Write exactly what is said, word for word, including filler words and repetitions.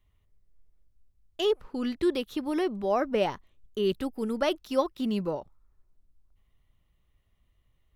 এই ফুলটো দেখিবলৈ বৰ বেয়া। এইটো কোনোবাই কিয় কিনিব?